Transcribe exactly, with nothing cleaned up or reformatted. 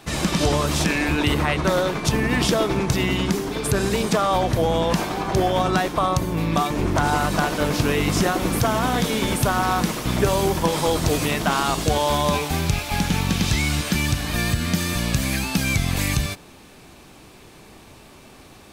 我是厉害的直升机，森林着火，我来帮忙。大大的水枪撒一撒，哟吼吼扑灭大火。